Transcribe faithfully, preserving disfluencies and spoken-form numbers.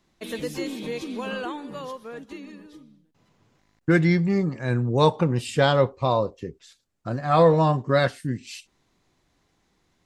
To the district were long overdue. Good evening and welcome to Shadow Politics, an hour-long grassroots